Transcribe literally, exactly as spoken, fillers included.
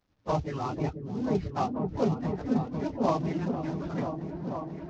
potilaan ja muistaa potilaan.